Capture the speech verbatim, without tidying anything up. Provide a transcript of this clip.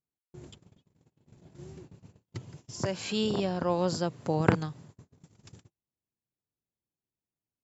софия роза порно